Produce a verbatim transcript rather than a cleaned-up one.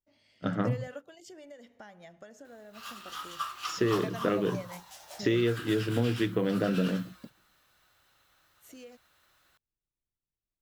Pero el Ajá. arroz con leche viene de España, por eso lo debemos compartir. Acá Sí, tal también vez. viene. Sí, es, y es muy rico, me encanta a mí. Sí,